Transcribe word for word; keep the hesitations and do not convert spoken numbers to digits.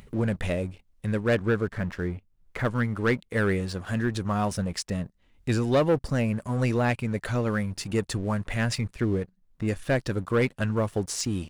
Winnipeg, in the Red River Country, covering great areas of hundreds of miles in extent, is a level plain only lacking the coloring to give to one passing through it the effect of a great unruffled sea.